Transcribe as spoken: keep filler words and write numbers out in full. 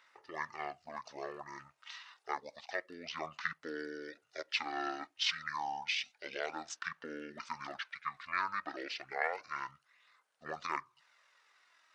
quite uh, very grown and I work with couples, young people, up to seniors, a lot of people within the L G B T Q community, but also not. And the one thing I